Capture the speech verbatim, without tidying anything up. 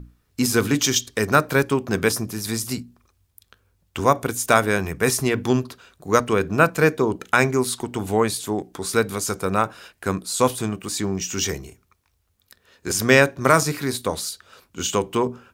и завличащ една трета от небесните звезди. Това представя небесния бунт, когато една трета от ангелското войнство последва Сатана към собственото си унищожение. Змеят мрази Христос, защото